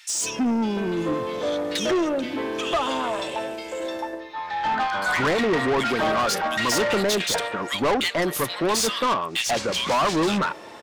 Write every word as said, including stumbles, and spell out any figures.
Grammy Award-winning artist Marissa Manchester wrote and performed the song as a barroom mouse.